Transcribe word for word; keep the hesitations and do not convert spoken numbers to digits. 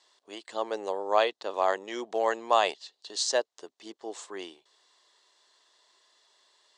We come in the right of our newborn might to set the people free.